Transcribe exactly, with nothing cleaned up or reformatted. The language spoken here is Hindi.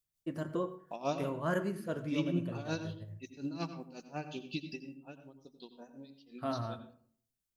इधर तो और त्योहार भी सर्दियों में दिन निकल भर जाते थे। इतना होता था जो कि दिन भर मतलब दोपहर में खेलना हाँ सुबह हाँ।